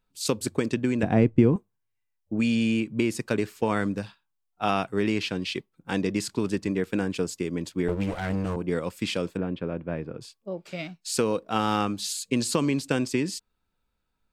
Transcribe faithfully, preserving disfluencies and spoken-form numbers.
subsequent to doing the I P O, we basically formed a relationship, and they disclose it in their financial statements where we are now their official financial advisors. Okay. So um, in some instances,